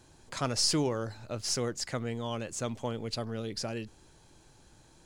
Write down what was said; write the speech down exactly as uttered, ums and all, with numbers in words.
connoisseur of sorts coming on at some point, which I'm really excited